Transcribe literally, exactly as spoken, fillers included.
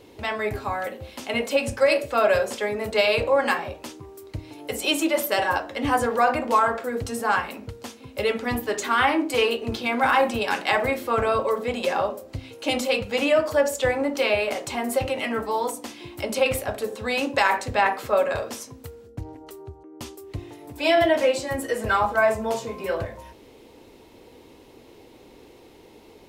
memory card, and it takes great photos during the day or night. It's easy to set up and has a rugged waterproof design. It imprints the time, date, and camera I D on every photo or video, can take video clips during the day at ten second intervals, and takes up to three back-to-back photos. V M Innovations is an authorized Moultrie dealer.